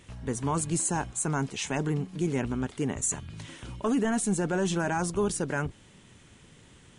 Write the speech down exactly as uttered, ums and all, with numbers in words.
Bez mozgisa Samante Šveblin, Guillerma Martineza. Ovih dana sam zabeležila razgovor sa Brankom